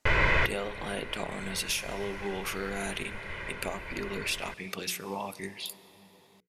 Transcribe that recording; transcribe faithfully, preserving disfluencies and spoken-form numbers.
Daylight Tarn is a shallow pool for riding, a popular stopping place for walkers.